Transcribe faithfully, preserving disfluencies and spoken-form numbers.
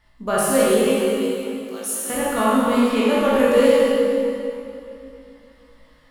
பஸ்ல ஏறி பஸ் வேற காணுமே, என்ன பண்றது?